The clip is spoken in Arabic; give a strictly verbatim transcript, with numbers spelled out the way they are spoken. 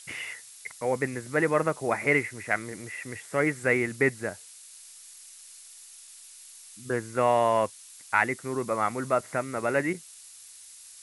هو بالنسبه لي برضك هو حرش، مش عم مش مش سايز زي البيتزا. بالظبط. عليك نور، يبقى معمول بقى بسمنه بلدي.